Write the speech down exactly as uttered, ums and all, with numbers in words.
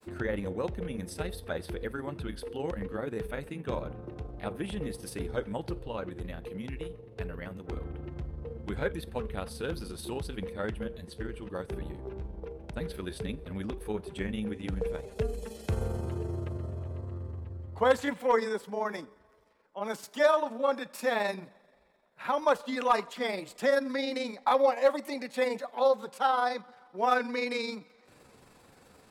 creating a welcoming and safe space for everyone to explore and grow their faith in God. Our vision is to see hope multiplied within our community and around the world. We hope this podcast serves as a source of encouragement and spiritual growth for you. Thanks for listening, and we look forward to journeying with you in faith. Question for you this morning. On a scale of one to ten, how much do you like change? ten meaning I want everything to change all the time. one meaning